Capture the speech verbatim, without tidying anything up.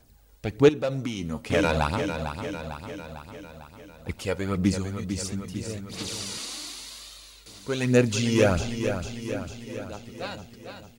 per quel bambino che era là, che era là, che era là, che era là, che era là, e che aveva bisogno di sentire quell'energia.